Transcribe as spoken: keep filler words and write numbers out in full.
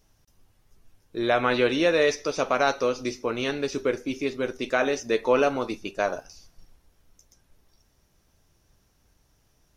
La mayoría de estos aparatos disponían de superficies verticales de cola modificadas.